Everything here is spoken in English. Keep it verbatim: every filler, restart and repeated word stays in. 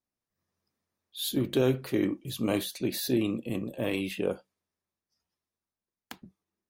Sudoku is mostly seen in Asia.